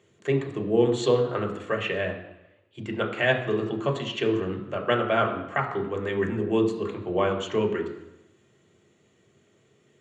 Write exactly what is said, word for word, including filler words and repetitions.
Think of the warm sun and of the fresh air. He did not care for the little cottage children that ran about and prattled when they were in the woods looking for wild strawberries.